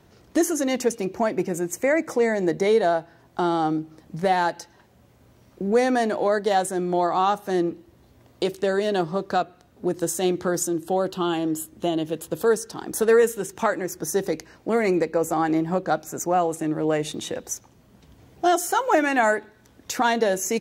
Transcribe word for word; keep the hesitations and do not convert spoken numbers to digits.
This is an interesting point because it's very clear in the data um, that women orgasm more often if they're in a hookup with the same person four times than if it's the first time. So there is this partner-specific learning that goes on in hookups as well as in relationships. Well, some women are trying to seek